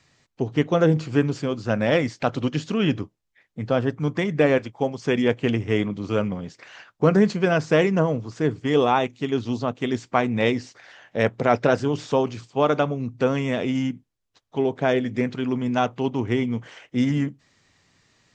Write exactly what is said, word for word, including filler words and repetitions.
Porque quando a gente vê no Senhor dos Anéis, está tudo destruído. Então a gente não tem ideia de como seria aquele reino dos anões. Quando a gente vê na série, não. Você vê lá que eles usam aqueles painéis para trazer o sol de fora da montanha e colocar ele dentro, iluminar todo o reino. E